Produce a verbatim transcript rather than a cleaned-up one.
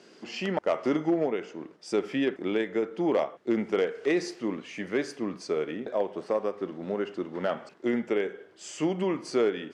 Și ca Târgu Mureșul să fie legătura între estul și vestul țării, autostrada Târgu Mureș-Târgu Neamț, între sudul țării